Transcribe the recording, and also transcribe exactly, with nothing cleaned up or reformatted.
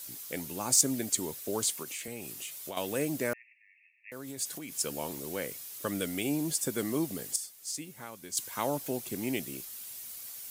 and blossomed into a force for change while laying down various tweets along the way. From the memes to the movements, see how this powerful community